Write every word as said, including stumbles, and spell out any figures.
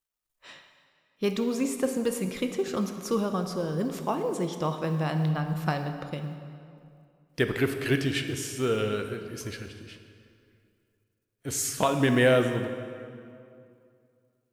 Ja, du siehst das ein bisschen kritisch. Unsere Zuhörer und Zuhörerinnen freuen sich doch, wenn wir einen langen Fall mitbringen. Der Begriff kritisch ist, äh, ist nicht richtig. Es fallen mir mehr so